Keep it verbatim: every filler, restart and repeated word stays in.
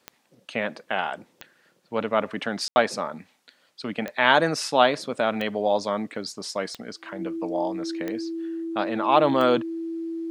Can't add. So what about if we turn slice on? So we can add in slice without enable walls on because the slice is kind of the wall in this case. Uh, in auto mode,